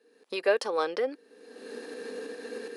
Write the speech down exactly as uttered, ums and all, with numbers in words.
You go to London?